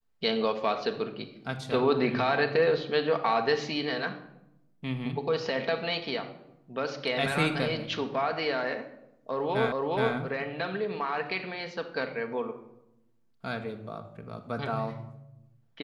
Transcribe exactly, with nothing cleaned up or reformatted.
Gang of Wasseypur की। अच्छा। तो वो दिखा रहे थे उसमें जो आधे सीन है ना, हम्म हम्म। वो कोई सेटअप नहीं किया, बस ऐसे कैमरा ही कर रहे कहीं हैं। छुपा दिया है। और वो हाँ और वो हाँ। रैंडमली मार्केट में ये सब कर रहे हैं, बोलो। अरे बाप रे बाप, बताओ।